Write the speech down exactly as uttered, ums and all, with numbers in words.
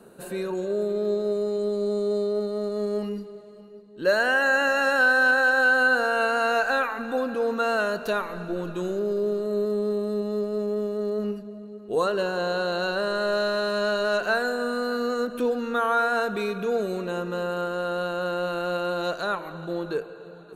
لا أعبد ما تعبدون ولا أنتم عابدون ما أعبد